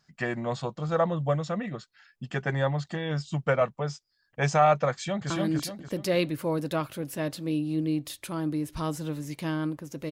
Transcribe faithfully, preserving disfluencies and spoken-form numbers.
que nosotros éramos buenos amigos y que teníamos que superar pues esa atracción que son, que son, que son. The day before, the doctor had said to me, you need to try and be as positive as you can because the